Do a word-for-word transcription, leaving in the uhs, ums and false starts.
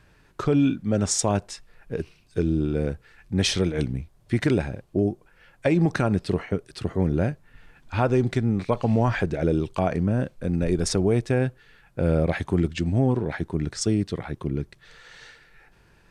كل منصات النشر العلمي في كلها، وأي مكان تروح تروحون له هذا يمكن رقم واحد على القائمة، أن إذا سويته راح يكون لك جمهور، راح يكون لك صيت، وراح يكون لك.